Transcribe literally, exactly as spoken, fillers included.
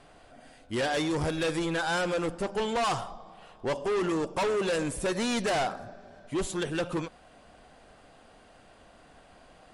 يا أيها الذين آمنوا اتقوا الله وقولوا قولا سديدا يصلح لكم